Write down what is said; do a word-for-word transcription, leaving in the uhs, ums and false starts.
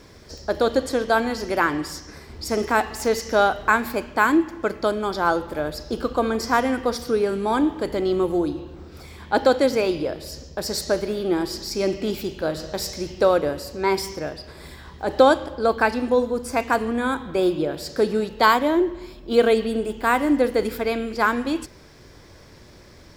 a totes les dones grans, les que han fet tant per tots nosaltres i que començaren a construir el món que tenim avui. A totes elles, a les padrines, científiques, escriptores, mestres, a tot el que hagin volgut ser cada una d'elles, que lluitaren i reivindicaren des de diferents àmbits